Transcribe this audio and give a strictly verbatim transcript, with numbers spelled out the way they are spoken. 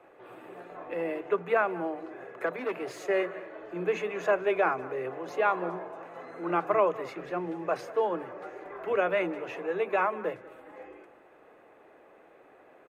Eh, dobbiamo capire che se invece di usare le gambe usiamo una protesi, usiamo un bastone, pur avendocele le gambe,